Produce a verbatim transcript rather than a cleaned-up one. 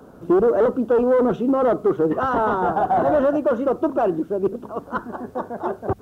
E lo pitajú ono si, no, to sa, á, nevieš, že ty to si, no, tu perďu sa,